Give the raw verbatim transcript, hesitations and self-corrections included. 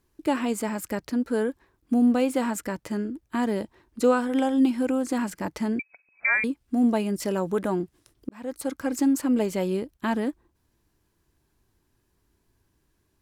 गाहाय जाहाज गाथोनफोर मुम्बाइ जाहाज गाथोन आरो जवाहरलाल नेहरू जाहाज गाथोन, मुम्बाइ ओनसोलावबो दं, भारत सोरखारजों सामलायजायो आरो